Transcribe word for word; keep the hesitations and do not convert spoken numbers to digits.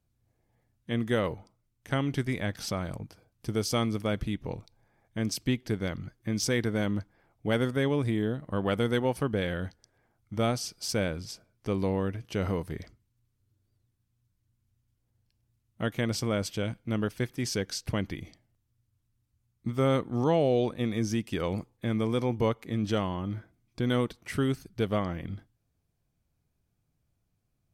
And go, come to the exiled, to the sons of thy people, and speak to them, and say to them, whether they will hear, or whether they will forbear, thus says the Lord Jehovah. Arcana Celestia, number fifty-six twenty. The roll in Ezekiel and the little book in John denote truth divine.